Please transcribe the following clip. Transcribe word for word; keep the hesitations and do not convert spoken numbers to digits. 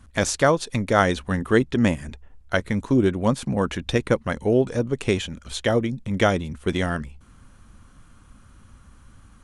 As scouts and guides were in great demand, I concluded once more to take up my old avocation of scouting and guiding for the Army.